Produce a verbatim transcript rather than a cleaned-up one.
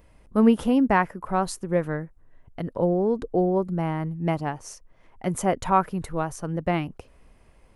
When we came back across the river, an old, old man met us, and sat talking to us on the bank.